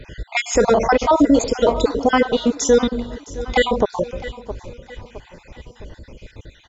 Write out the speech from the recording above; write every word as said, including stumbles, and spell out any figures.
So forty-four minutes to look to plug into tempo.